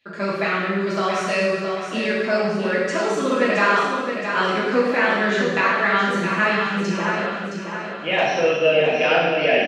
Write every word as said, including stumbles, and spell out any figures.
her co-founder, who was also in your cohort. Tell us a little bit about uh, your co-founders, your backgrounds, and how you came together. Yeah, so the, the guy with the